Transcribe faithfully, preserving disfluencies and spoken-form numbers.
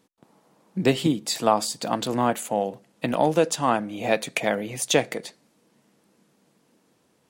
The heat lasted until nightfall, and all that time he had to carry his jacket.